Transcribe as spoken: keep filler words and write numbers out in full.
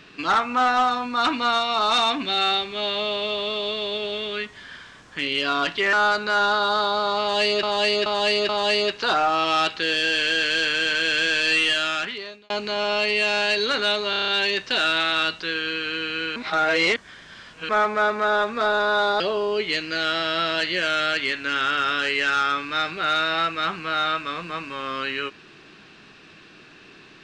mama mama mama ya kana ya ya tate ya na ya la la la tate hai mama mama oh yana ya yana ya mama mama mama yo